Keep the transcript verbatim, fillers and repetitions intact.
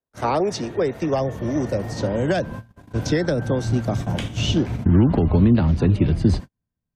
扛起为地方服务的责任，我觉得都是一个好事。如果国民党整体的支持